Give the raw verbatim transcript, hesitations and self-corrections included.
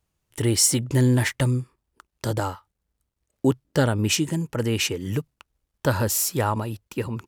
त्रि signal नष्टं तदा उत्तरमिशिगन्प्रदेशे लुप्तः स्याम इत्यहं चिन्तितवान्।